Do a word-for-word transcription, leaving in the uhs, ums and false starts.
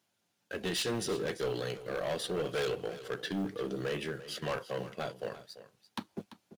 Editions of Echolink are also available for two of the major smartphone platforms.